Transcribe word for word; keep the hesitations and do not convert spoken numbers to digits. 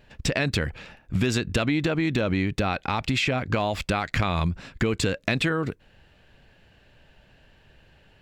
To enter, visit w w w dot opti shot golf dot com. Go to enter